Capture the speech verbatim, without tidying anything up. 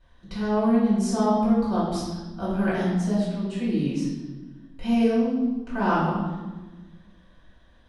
towering in somber clumps of her ancestral trees, pale, proud,